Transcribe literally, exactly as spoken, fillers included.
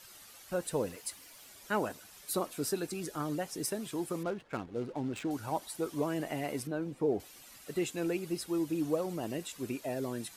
per toilet. However, such facilities are less essential for most travellers on the short hops that Ryanair is known for. Additionally, this will be well managed, with the airline's